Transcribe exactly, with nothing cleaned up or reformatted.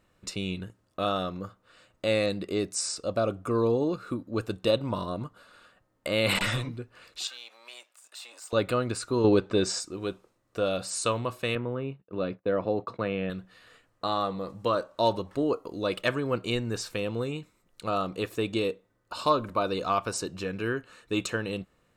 Um, and it's about a girl who with a dead mom, and she meets. She's like going to school with this with the Soma family, like they're a whole clan. Um, but all the boy, like everyone in this family, um, if they get hugged by the opposite gender, they turn in.